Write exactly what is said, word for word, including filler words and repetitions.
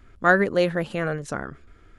Margaret laid her hand on his arm.